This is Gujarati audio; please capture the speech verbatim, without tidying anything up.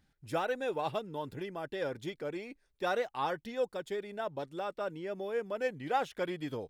જ્યારે મેં વાહન નોંધણી માટે અરજી કરી ત્યારે આર.ટી.ઓ. કચેરીના બદલાતા નિયમોએ મને નિરાશ કરી દીધો.